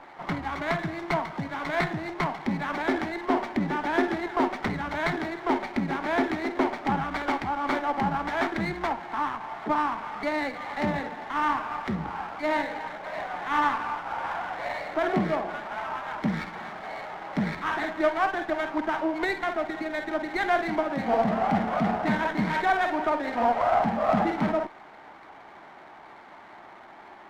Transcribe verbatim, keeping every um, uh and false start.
Tírame el ritmo, tírame el ritmo, tírame el ritmo, tírame el ritmo, tírame el ritmo, tírame el ritmo, páramelo, páramelo, párame el ritmo. Apague el A, el A. Todo el mundo. Atención, atención, escucha un micro, si tiene tiro, si tiene ritmo, digo. Si a la chica ya le gustó, digo.